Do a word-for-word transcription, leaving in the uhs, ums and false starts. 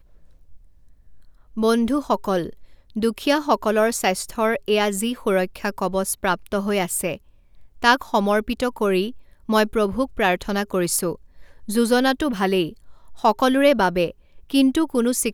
বন্ধুসকল, দুখীয়াসকলৰ স্বাস্থ্যৰ এয়া যি সুৰক্ষা কৱচ প্ৰাপ্ত হৈ আছে, তাক সমৰ্পিত কৰি মই প্ৰভুক প্ৰাৰ্থনা কৰিছো, যোজনাটো ভালেই, সকলোৰে বাবে, কিন্তু কোনো